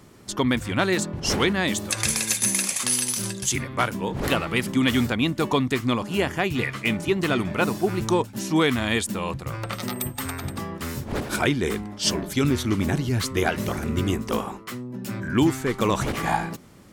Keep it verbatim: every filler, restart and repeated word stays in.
convencionales suena esto. Sin embargo, cada vez que un ayuntamiento con tecnología High L E D enciende el alumbrado público, suena esto otro. High L E D, soluciones luminarias de alto rendimiento. Luz ecológica.